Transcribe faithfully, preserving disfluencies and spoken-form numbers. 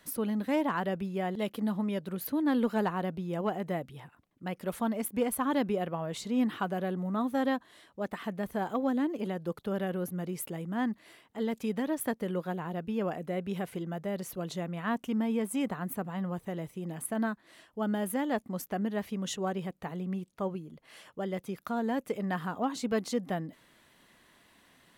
أصول غير عربية لكنهم يدرسون اللغة العربية وآدابها. ميكروفون إس بي إس عربي أربعة وعشرين حضر المناظرة وتحدث أولاً إلى الدكتورة روزماري سليمان التي درست اللغة العربية وآدابها في المدارس والجامعات لما يزيد عن سبع وثلاثين سنة وما زالت مستمرة في مشوارها التعليمي الطويل، والتي قالت إنها أعجبت جداً